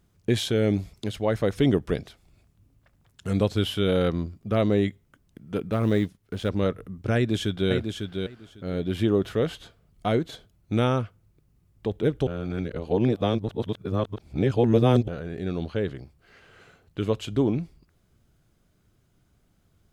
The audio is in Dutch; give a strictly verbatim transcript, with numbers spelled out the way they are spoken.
is, um, is Wi-Fi fingerprint. En dat is um, daarmee, de, daarmee zeg maar, breiden ze de, breiden ze de, uh, de Zero Trust uit na tot, tot in een omgeving. Dus wat ze doen,